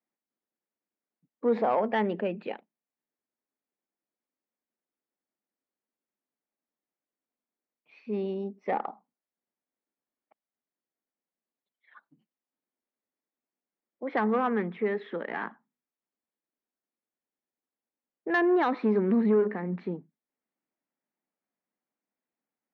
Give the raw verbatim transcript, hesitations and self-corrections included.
不熟，但你可以讲。洗澡。我想说他们缺水啊。那尿洗什么东西会干净？